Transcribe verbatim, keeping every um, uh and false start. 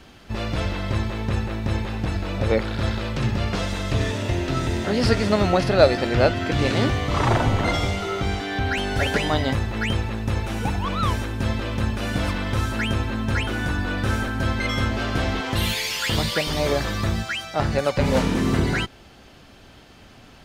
A ver. Rayos X no me muestra la vitalidad que tiene. Artimaña. Magia negra. Ah, ya no tengo.